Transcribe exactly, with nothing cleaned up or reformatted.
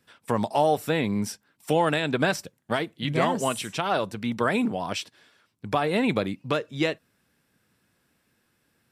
from all things foreign and domestic, right? You yes. don't want your child to be brainwashed by anybody, but yet